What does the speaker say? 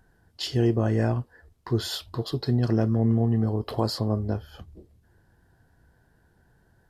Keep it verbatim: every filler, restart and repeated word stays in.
Thierry Braillard pour soutenir l'amendement numéro trois cent vingt-neuf.